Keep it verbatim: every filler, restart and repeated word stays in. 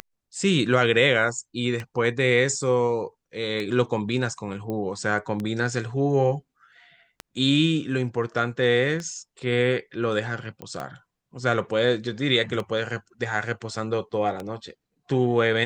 Sí, lo agregas y después de eso eh, lo combinas con el jugo, o sea, combinas el jugo y lo importante es que lo dejas reposar. O sea, lo puedes, yo diría que lo puedes rep- dejar reposando toda la noche. Tu